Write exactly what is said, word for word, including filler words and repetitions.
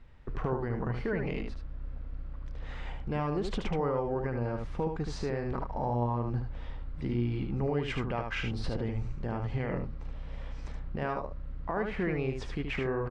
program our hearing aids. Now in this tutorial we're going to focus in on the noise reduction setting down here. Now our hearing aids feature